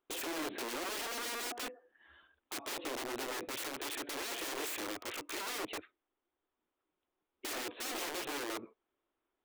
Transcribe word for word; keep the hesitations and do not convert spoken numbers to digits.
стримується вимоги наймати, а потім вони давай почнуть працювати гроші, а ви що, на пошук клієнтів. І оце вже важливо.